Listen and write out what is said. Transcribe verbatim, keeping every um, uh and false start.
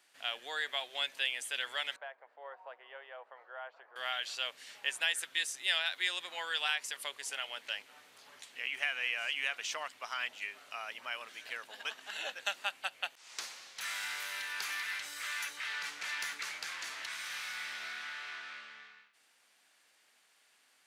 uh, worry about one thing instead of running back and forth like a yo-yo from garage to garage. So it's nice to be, you know, be a little bit more relaxed and focus in on one thing. Yeah, you have a uh, you have a shark behind you. Uh, you might want to be careful. But